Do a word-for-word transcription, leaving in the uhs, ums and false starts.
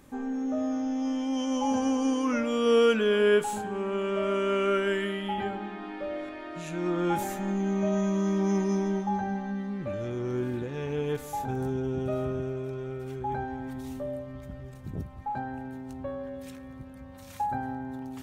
Les feuilles, je foule les feuilles.